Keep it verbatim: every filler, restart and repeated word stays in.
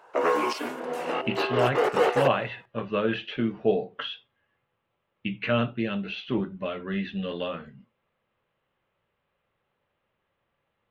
It's like the flight of those two hawks. It can't be understood by reason alone.